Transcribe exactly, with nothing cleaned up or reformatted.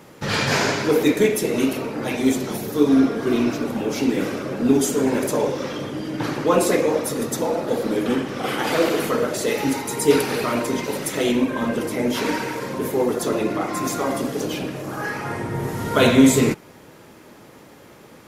With the good technique, I used a full range of motion there, no swinging at all. Once I got to the top of movement, I held it for about a second to take advantage of time under tension before returning back to the starting position. By using